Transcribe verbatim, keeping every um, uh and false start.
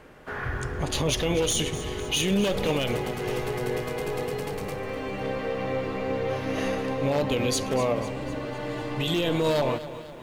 Attends, j'ai quand même reçu. J'ai une note quand même. Mort de l'espoir. Billy est mort.